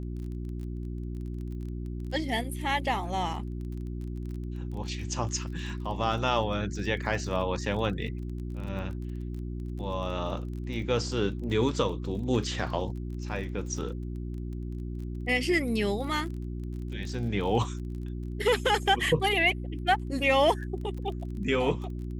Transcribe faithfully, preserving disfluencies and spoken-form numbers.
我全擦掌了。我去操场，好吧，那我们直接开始吧。我先问你，呃，我第一个是牛走独木桥，猜一个字。哎，是牛吗？对，是牛。我以为你说牛。牛